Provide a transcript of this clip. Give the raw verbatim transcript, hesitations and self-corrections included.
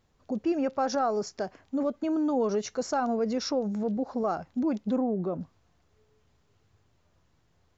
Купи мне, пожалуйста, ну вот немножечко самого дешевого бухла. Будь другом.